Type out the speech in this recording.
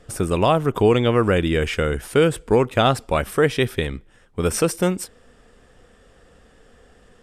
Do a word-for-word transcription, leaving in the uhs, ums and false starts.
This is a live recording of a radio show, first broadcast by Fresh F M, with assistance